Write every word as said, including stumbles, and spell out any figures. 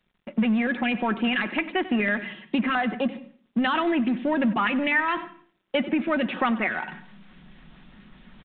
the year twenty fourteen. I picked this year because it's not only before the Biden era, it's before the Trump era.